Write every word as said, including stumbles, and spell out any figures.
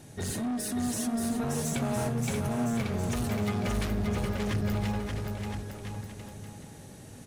बरसात